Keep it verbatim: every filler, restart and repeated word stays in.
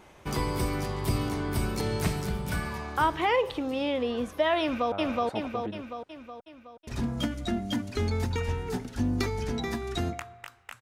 Our parent community is very involved, involved, involved, involved, involved, involved.